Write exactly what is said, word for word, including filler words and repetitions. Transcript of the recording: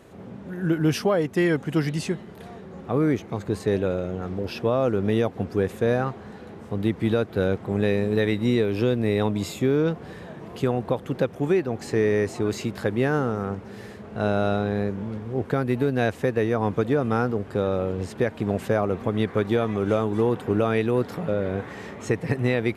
Le, le choix a été plutôt judicieux. Ah oui, oui, je pense que c'est le, un bon choix, le meilleur qu'on pouvait faire. Ce sont des pilotes, comme vous l'avez dit, jeunes et ambitieux, qui ont encore tout à prouver, donc c'est aussi très bien. Euh, aucun des deux n'a fait d'ailleurs un podium, hein, donc euh, j'espère qu'ils vont faire le premier podium l'un ou l'autre, ou l'un et l'autre euh, cette année avec